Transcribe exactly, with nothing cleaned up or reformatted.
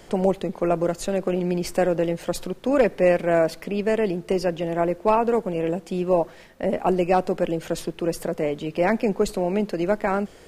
molto in collaborazione con il Ministero delle Infrastrutture per scrivere l'intesa generale quadro con il relativo eh, allegato per le infrastrutture strategiche. Anche in questo momento di vacanza